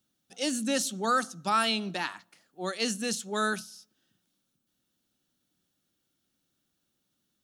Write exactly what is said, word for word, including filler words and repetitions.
Is this worth buying back? Or is this worth